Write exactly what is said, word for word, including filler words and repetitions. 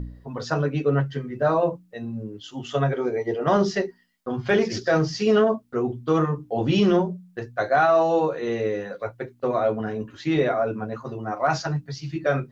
conversando aquí con nuestro invitado. En su zona creo que cayeron once. Don Félix sí. Cancino, productor ovino, destacado eh, respecto a una, inclusive al manejo de una raza en específica